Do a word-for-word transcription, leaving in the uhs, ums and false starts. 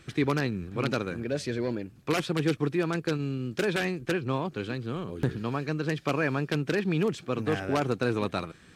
Hosti, bon any, bona tarda. Gràcies, igualment. Plaça Major Esportiva manquen tres anys... Tres no, tres anys no. No manquen tres anys per res, manquen tres minuts per dos quarts de tres de la tarda.